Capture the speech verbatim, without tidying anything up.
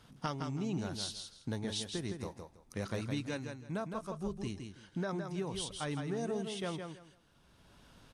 ang ningas ng Espiritu. Kaya kaibigan, napakabuti na ang Diyos ay meron siyang